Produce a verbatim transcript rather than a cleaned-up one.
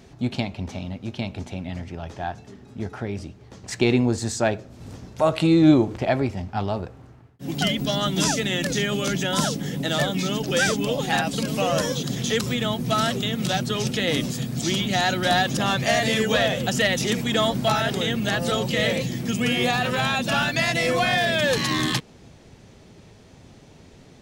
You can't contain it. You can't contain energy like that. You're crazy. Skating was just like, fuck you to everything. I love it. We'll keep on looking until we're done, and on the way we'll have some fun. If we don't find him, that's okay. We had a rad time anyway. I said, if we don't find him, that's okay, because we had a rad time anyway.